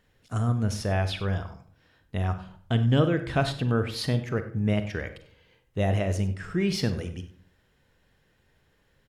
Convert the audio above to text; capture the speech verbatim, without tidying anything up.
on the SaaS realm. Now, another customer-centric metric that has increasingly be